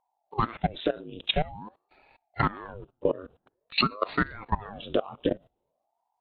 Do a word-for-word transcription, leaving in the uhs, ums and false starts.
nineteen seventy-two, or Santa Fe was adopted.